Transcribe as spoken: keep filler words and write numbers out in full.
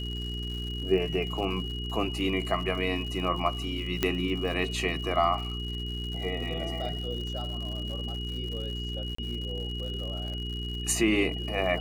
vede con continui cambiamenti normativi, delibere, eccetera. E... l'aspetto, diciamo, normativo, legislativo, quello è... Sì, eh,